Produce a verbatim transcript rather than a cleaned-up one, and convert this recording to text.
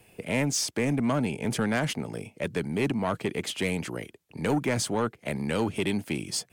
and spend money internationally at the mid-market exchange rate. No guesswork and no hidden fees.